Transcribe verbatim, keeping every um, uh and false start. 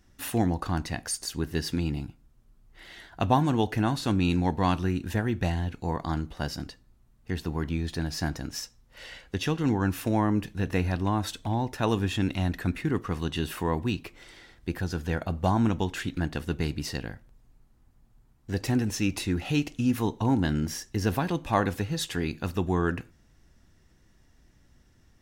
formal contexts with this meaning. Abominable can also mean, more broadly, very bad or unpleasant. Here's the word used in a sentence. The children were informed that they had lost all television and computer privileges for a week because of their abominable treatment of the babysitter. The tendency to hate evil omens is a vital part of the history of the word.